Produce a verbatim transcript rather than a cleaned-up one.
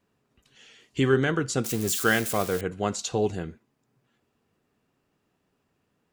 He remembered something his grandfather had once told him.